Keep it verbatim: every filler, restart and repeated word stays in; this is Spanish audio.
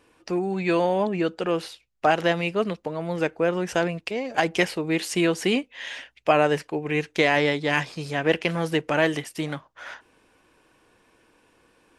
tú, yo y otros par de amigos nos pongamos de acuerdo y ¿saben qué? Hay que subir sí o sí para descubrir qué hay allá y a ver qué nos depara el destino.